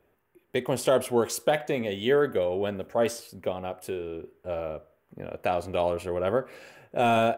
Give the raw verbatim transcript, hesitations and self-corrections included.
Bitcoin startups were expecting a year ago when the price had gone up to uh, you know, a thousand dollars or whatever, uh,